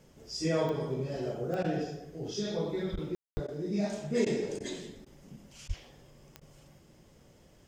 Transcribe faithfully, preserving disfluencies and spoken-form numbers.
sea oportunidades laborales o sea cualquier otro tipo de característica, debe.